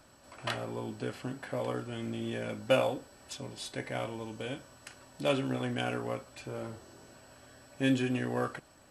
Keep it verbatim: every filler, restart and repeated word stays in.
Uh, a little different color than the uh, belt, so it'll stick out a little bit. Doesn't really matter what uh, engine you're working.